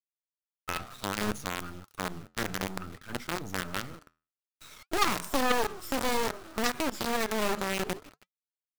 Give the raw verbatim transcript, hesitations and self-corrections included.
uh, clients on from pretty all around the country. Is that right? Yeah, so, so the records you are doing